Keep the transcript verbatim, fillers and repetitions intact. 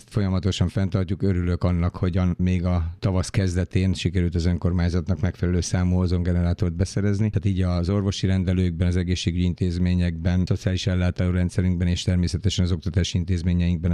folyamatosan fenntartjuk. Örülök annak, hogy a, még a tavasz kezdetén sikerült az önkormányzatnak megfelelő számú ozongenerátort beszerezni. Tehát így az orvosi rendelőkben, az egészségügyi intézményekben, szociális ellátórendszerünkben és természetesen az oktatási intézményeinkben